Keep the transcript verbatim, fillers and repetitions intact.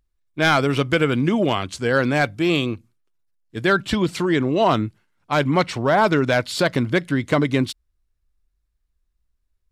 Now, there's a bit of a nuance there, and that being, if they're two, three, and one, I'd much rather that second victory come against